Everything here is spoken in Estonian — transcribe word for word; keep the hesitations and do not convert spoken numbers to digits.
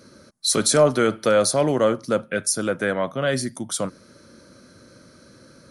Sotsiaaltöötaja Salura ütleb, et selle teema kõneisikuks on